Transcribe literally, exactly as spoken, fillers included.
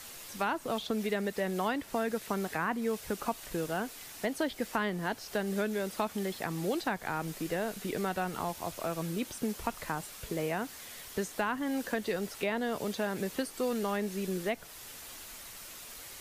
Das war's auch schon wieder mit der neuen Folge von Radio für Kopfhörer. Wenn es euch gefallen hat, dann hören wir uns hoffentlich am Montagabend wieder, wie immer dann auch auf eurem liebsten Podcast-Player. Bis dahin könnt ihr uns gerne unter Mephisto neun sieben sechs